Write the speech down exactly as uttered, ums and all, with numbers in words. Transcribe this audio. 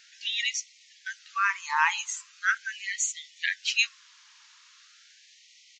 fins atuariais na avaliação de ativo.